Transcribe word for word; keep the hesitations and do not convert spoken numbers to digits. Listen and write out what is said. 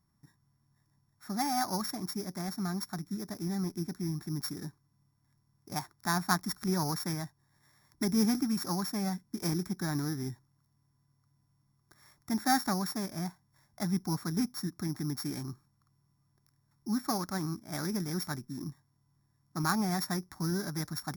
For hvad er årsagen til, at der er så mange strategier, der ender med ikke at blive implementeret? Ja, der er faktisk flere årsager. Men det er heldigvis årsager, vi alle kan gøre noget ved. Den første årsag er, at vi bruger for lidt tid på implementeringen. Udfordringen er jo ikke at lave strategien. Hvor mange af os har ikke prøvet at være på strategi?